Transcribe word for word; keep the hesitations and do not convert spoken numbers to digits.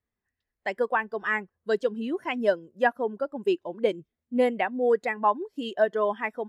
Tại cơ quan công an, vợ chồng Hiếu khai nhận do không có công việc ổn định nên đã mua trang bóng khi Euro hai không